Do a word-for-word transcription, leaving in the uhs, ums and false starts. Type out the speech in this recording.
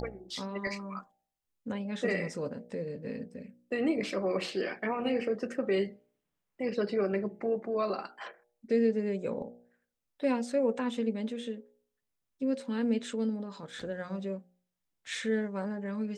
说你吃那个什么。哦，那应该是这么对做的。对对对对对。对，那个时候是，然后那个时候就特别，那个时候就有那个波波了。对对对对，有。对啊，所以我大学里面就是因为从来没吃过那么多好吃的，然后就吃完了，然后又